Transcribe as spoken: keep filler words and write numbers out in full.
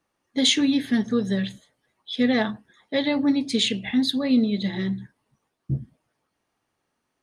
D acu yifen tudert? Kra, ala win i tt-icebbḥen s wayen yelhan.